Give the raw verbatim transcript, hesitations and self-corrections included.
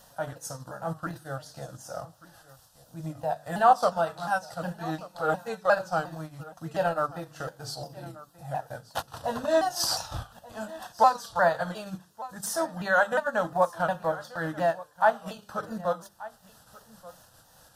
I get sunburned. I'm pretty fair skinned, so we need that. And also, I'm like, has come big, but I think by the time we, we get on our big trip, this will be happen. And this, you know, bug spray. I mean, it's so weird. I never know what kind of bug spray to get. I hate putting bugs.